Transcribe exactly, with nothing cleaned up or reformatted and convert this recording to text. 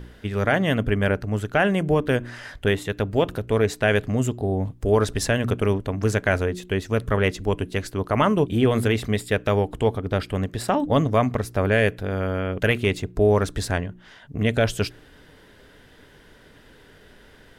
видел ранее, например, это музыкальные боты, то есть это бот, который ставит музыку по расписанию, которое там, вы заказываете. То есть вы отправляете боту текстовую команду, и он в зависимости от того, кто когда что написал, он вам проставляет э, треки эти по расписанию. Мне кажется, что